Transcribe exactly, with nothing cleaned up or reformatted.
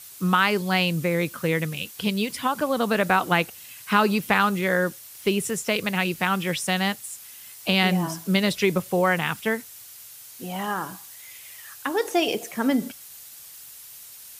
my lane very clear to me. Can you talk a little bit about like how you found your thesis statement, how you found your sentence and yeah. ministry before and after? Yeah. I would say it's come in